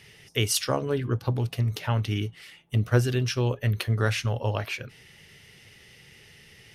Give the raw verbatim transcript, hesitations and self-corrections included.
a strongly Republican county in presidential and congressional elections.